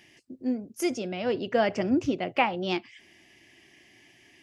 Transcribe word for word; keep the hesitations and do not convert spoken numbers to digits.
嗯，自己没有一个整体的概念。